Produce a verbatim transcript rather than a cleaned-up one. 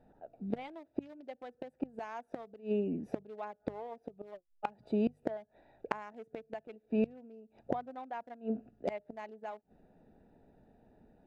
vendo o filme, depois pesquisar sobre, sobre o ator, sobre o artista, a respeito daquele filme. Quando não dá para mim é, finalizar o